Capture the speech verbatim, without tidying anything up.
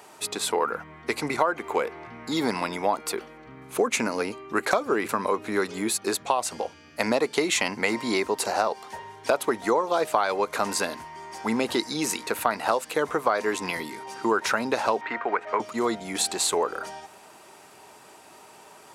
disorder. It can be hard to quit, even when you want to. Fortunately, recovery from opioid use is possible, and medication may be able to help. That's where Your Life Iowa comes in. We make it easy to find healthcare providers near you who are trained to help people with opioid use disorder.